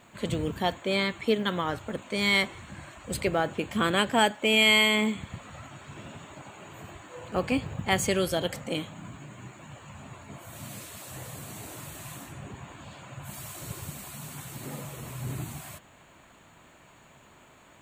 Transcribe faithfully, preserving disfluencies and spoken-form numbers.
खजूर खाते हैं, फिर नमाज़ पढ़ते हैं, उसके बाद फिर खाना खाते हैं। ओके, ऐसे रोज़ा रखते हैं।